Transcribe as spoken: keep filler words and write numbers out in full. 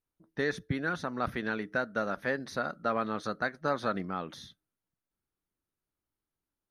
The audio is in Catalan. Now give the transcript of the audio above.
Té espines amb la finalitat de defensa davant els atacs dels animals.